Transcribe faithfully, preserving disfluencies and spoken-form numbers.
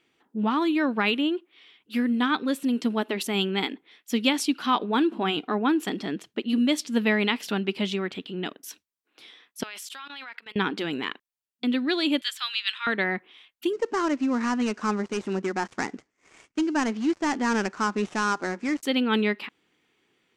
While you're writing, you're not listening to what they're saying then. So yes, you caught one point or one sentence, but you missed the very next one because you were taking notes. So I strongly recommend not doing that. And to really hit this home even harder, think about if you were having a conversation with your best friend. Think about if you sat down at a coffee shop or if you're sitting on your couch